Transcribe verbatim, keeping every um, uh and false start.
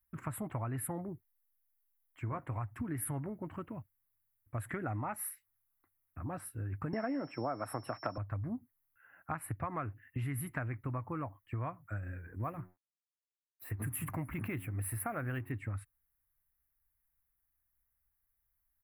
de toute façon, tu auras les cent bons. Tu vois, tu auras tous les cent bons contre toi. Parce que la masse, la masse, elle connaît rien, tu vois. Elle va sentir Tabatabu. Ah, c'est pas mal. J'hésite avec Tobacco Lore, tu vois. Euh, voilà. C'est tout de suite compliqué, tu vois. Mais c'est ça la vérité, tu vois.